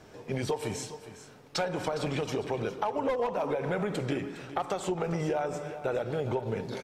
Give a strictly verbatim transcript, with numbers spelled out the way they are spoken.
in his office, trying to find solutions to your problem. I wonder what that we are remembering today, after so many years that they have been in government.